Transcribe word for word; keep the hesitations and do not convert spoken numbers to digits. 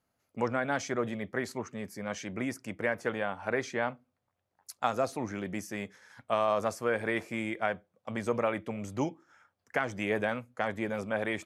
Možno aj naši rodiny, príslušníci, naši blízki, priatelia hrešia a zaslúžili by si uh, za svoje hriechy, aj, aby zobrali tú mzdu. Každý jeden, každý jeden sme hriešni.